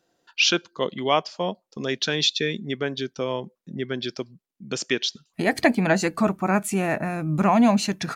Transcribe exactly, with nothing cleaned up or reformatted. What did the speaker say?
szybko i łatwo, to najczęściej nie będzie to, nie będzie to bezpieczne. Jak w takim razie korporacje bronią się, czy